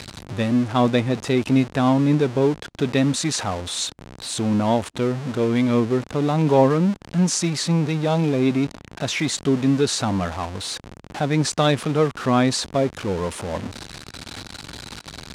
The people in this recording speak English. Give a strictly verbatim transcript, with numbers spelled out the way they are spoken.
then how they had taken it down in the boat to Dempsey's house, soon after going over to Llangorren and seizing the young lady as she stood in the summer house, having stifled her cries by chloroform.